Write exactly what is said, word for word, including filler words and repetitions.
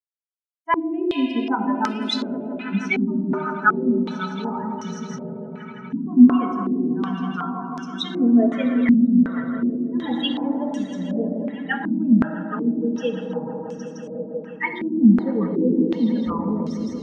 在非学成长的道路上，你先从你当你的自我安全系统。如果你也曾经要建造，是如何建立？那么今天这期节目将会为你提供一些建议。安全感是我最信任的保护。